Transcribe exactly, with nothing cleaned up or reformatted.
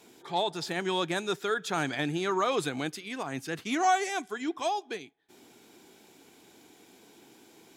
called to Samuel again the third time, and he arose and went to Eli and said, "Here I am, for you called me."